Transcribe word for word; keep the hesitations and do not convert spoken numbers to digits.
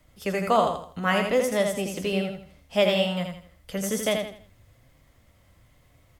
He's like, oh, my business needs to be hitting consistent